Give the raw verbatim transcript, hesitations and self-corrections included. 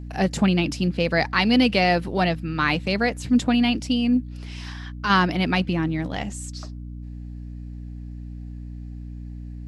a twenty nineteen favorite. I'm going to give one of my favorites from twenty nineteen. Um, and it might be on your list.